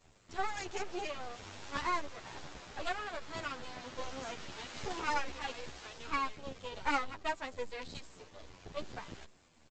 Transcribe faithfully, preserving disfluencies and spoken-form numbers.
totally give you my address. Like, I don't have a pen on me or anything, like, too hard, happy, good. Oh, that's my sister, she's stupid. It's fine.